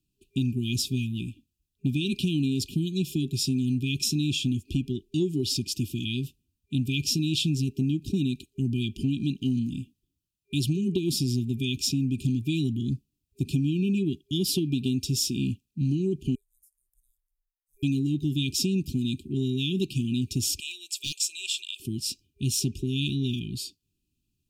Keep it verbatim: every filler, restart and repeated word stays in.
in Grass Valley. Nevada County is currently focusing on vaccination of people over sixty-five, and vaccinations at the new clinic are by appointment only. As more doses of the vaccine become available, the community will also begin to see more appointments. Having a local vaccine clinic will allow the county to scale its vaccination efforts as supply allows.